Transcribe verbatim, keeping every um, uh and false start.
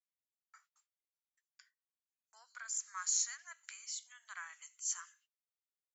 образ машина песню нравится